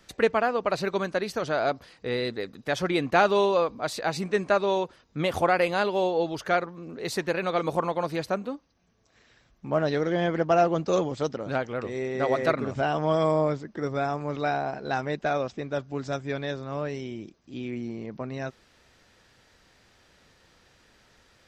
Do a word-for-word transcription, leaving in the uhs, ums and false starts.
¿Preparado para ser comentarista? O sea, eh, ¿te has orientado? Has, ¿Has intentado mejorar en algo o buscar ese terreno que a lo mejor no conocías tanto? Bueno, yo creo que me he preparado con todos vosotros. Ya, claro, eh, de aguantarnos. Cruzábamos, cruzábamos la, la meta, doscientas pulsaciones, ¿no? Y, y ponía...